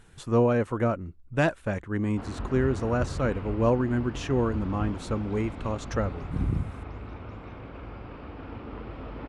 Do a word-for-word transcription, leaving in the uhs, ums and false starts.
So though I have forgotten, that fact remains as clear as the last sight of a well-remembered shore in the mind of some wave-tossed traveler.